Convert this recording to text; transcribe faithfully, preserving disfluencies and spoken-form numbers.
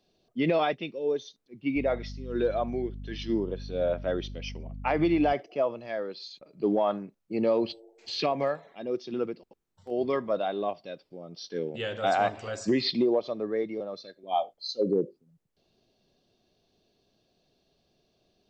You know, I think always Gigi D'Agostino, Le Amour Toujours is a very special one. I really liked Calvin Harris, the one, you know, Summer. I know it's a little bit older, but I love that one still. Yeah, that's I, one classic. I recently was on the radio and I was like, wow, so good.